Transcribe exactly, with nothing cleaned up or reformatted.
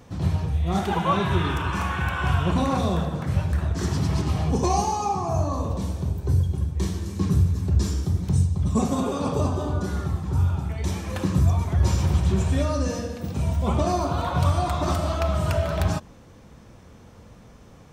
Rocket Mikey. Whoa! Whoa! She's feeling it. Oh!